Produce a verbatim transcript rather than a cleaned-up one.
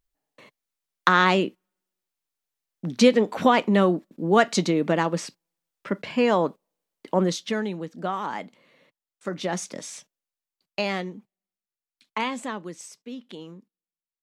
I didn't quite know what to do, but I was propelled on this journey with God for justice. And as I was speaking,